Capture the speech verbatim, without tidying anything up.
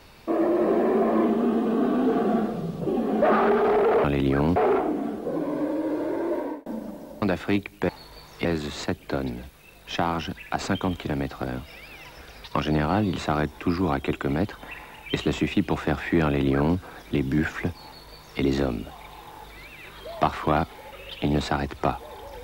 Les lions d'Afrique pèsent sept tonnes, charge à cinquante kilomètres heure. En général, ils s'arrêtent toujours à quelques mètres et cela suffit pour faire fuir les lions, les buffles et les hommes. Parfois, ils ne s'arrêtent pas.